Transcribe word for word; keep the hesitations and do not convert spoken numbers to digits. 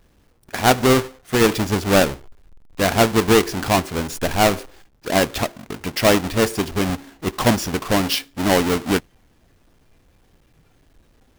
have their frailties as well. They have their breaks in confidence. They have uh, t- they're tried and tested when it comes to the crunch. You know, you're, you're